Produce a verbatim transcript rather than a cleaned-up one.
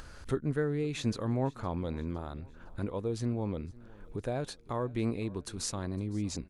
Certain variations are more common in man and others in woman, without our being able to assign any reason.